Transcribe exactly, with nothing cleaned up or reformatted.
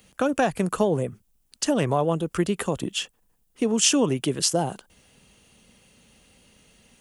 Go back and call him. Tell him I want a pretty cottage. He will surely give us that.